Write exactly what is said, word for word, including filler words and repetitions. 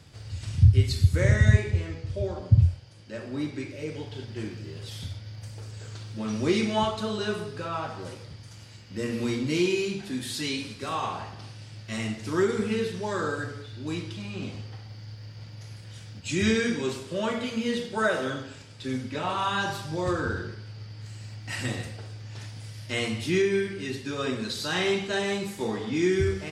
It's very important that we be able to do this. When we want to live godly, then we need to seek God. And through His Word, we can. Jude was pointing his brethren to God's Word. And Jude is doing the same thing for you